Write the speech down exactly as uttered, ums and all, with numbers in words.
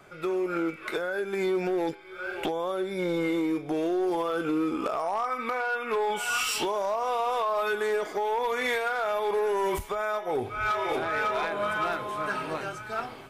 الكلم الطيب والعمل الصالح يرفعه.